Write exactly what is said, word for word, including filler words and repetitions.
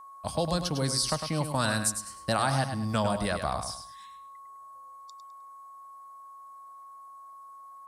a whole bunch of ways of structuring your finance that I had no idea about.